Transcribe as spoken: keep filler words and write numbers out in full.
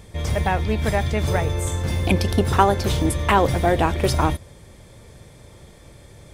about reproductive rights and to keep politicians out of our doctor's office.